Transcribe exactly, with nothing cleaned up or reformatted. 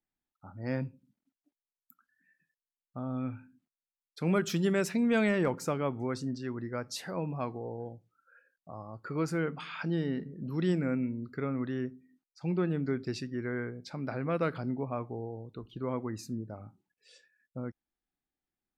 아멘. 어, 정말 주님의 생명의 역사가 무엇인지 우리가 체험하고 어, 그것을 많이 누리는 그런 우리 성도님들 되시기를 참 날마다 간구하고 또 기도하고 있습니다. 어,